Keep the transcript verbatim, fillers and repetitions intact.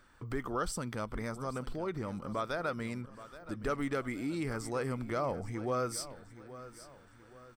a big wrestling company has not employed him, and by that I mean the W W E has let him go. He was